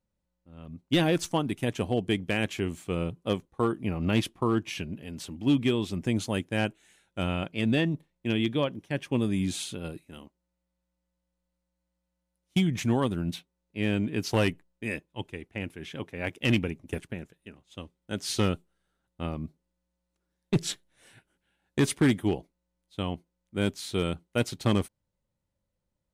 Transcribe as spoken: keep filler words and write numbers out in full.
Um, yeah, it's fun to catch a whole big batch of uh, of per, you know, nice perch and, and some bluegills and things like that. Uh, and then, you know, you go out and catch one of these, uh, you know, huge northerns, and it's like, yeah, okay, panfish. Okay, I, anybody can catch panfish, you know. So that's uh, um, it's it's pretty cool. So that's uh, that's a ton of.